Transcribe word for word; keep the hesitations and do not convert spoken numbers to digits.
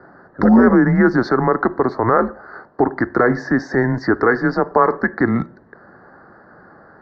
No deberías de hacer marca personal porque traes esencia, traes esa parte que